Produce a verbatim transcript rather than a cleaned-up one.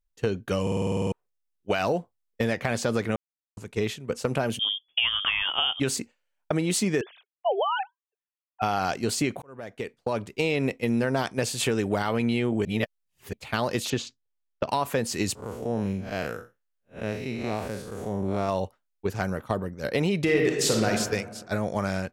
to go well. And that kind of sounds like an notification, but sometimes you'll see, I mean, you see that uh, you'll see a quarterback get plugged in and they're not necessarily wowing you with, you know, the talent. It's just the offense is well with Heinrich Haarberg there. And he did some nice things. I don't want to